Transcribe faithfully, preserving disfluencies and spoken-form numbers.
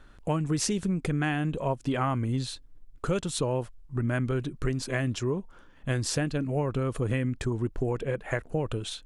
On receiving command of the armies, Kutuzov remembered Prince Andrew and sent an order for him to report at headquarters.